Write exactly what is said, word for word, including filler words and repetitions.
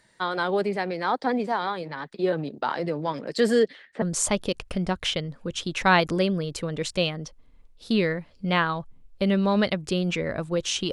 然后拿过第三名，然后团体赛好像也拿第二名吧，有点忘了。就是 From psychic conduction, which he tried lamely to understand. Here, now, in a moment of danger of which she